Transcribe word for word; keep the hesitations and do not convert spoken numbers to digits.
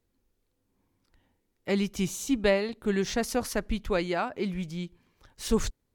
Elle était si belle que le chasseur s'apitoya et lui dit « Sauve